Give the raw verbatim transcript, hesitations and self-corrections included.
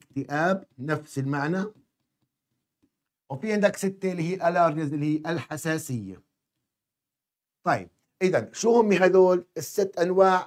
اكتئاب نفس المعنى. وفي عندك ستة اللي هي الارجز اللي هي الحساسية. طيب إذا شو هم هذول الست أنواع